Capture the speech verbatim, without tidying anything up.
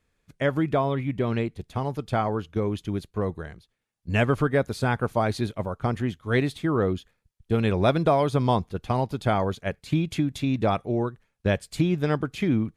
Every dollar you donate to Tunnel to Towers goes to its programs. Never forget the sacrifices of our country's greatest heroes. Donate eleven dollars a month to Tunnel to Towers at T two T dot org. That's T, the number two,